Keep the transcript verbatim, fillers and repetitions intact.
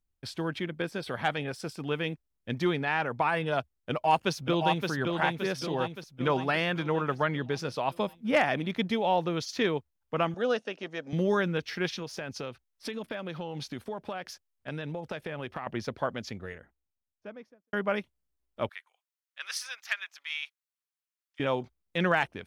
a storage unit business or having assisted living and doing that, or buying a an office building office for your building, practice building, or you know land in order to run your business off of. Yeah, I mean, you could do all those too, but I'm really thinking of it more in the traditional sense of single family homes through fourplex and then multifamily properties, apartments, and greater. Does that make sense, everybody? Okay, cool. And this is intended to be, you know, interactive.